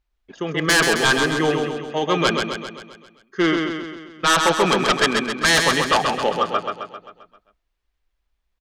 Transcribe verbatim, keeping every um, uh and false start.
ช่วงที่แม่ผมงานยุ่งๆเขาก็เหมือนคือน้าเขาก็เหมือนกับเป็นแม่คนที่สองของผม